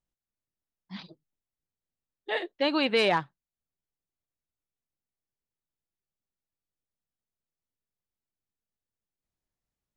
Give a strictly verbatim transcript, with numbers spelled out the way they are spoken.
Tengo idea.